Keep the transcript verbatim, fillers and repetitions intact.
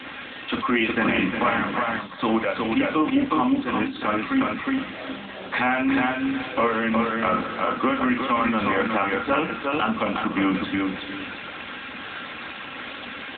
to create an environment so that people who come to this country can earn a good return on their capital and contribute